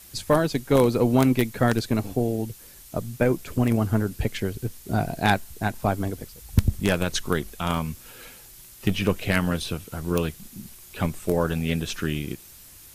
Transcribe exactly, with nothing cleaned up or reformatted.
as far as it goes, a one gig card is going to hold about twenty-one hundred pictures if, uh, at at five megapixels. Yeah, that's great. Um, digital cameras have, have really come forward in the industry.